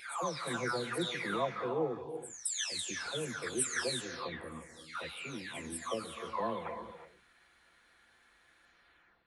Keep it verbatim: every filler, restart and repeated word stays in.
Often has I visited after all, and she came to wreak vengeance on him, but he and his brothers were gone.